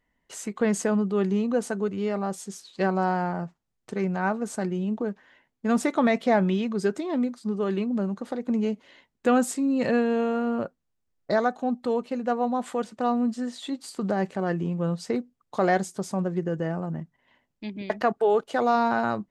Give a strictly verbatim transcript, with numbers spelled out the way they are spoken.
que se conheceu no Duolingo, essa guria, ela, assist... ela treinava essa língua. E não sei como é que é amigos. Eu tenho amigos no Duolingo, mas nunca falei com ninguém. Então, assim, ãh, ela contou que ele dava uma força para ela não desistir de estudar aquela língua. Não sei qual era a situação da vida dela, né? Uhum. Acabou que ela